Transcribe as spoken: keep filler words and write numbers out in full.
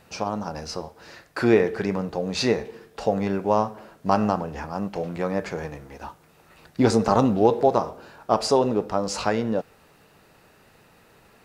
주하는 안에서 그의 그림은 동시에 통일과 만남을 향한 동경의 표현입니다. 이것은 다른 무엇보다 앞서 언급한 사인연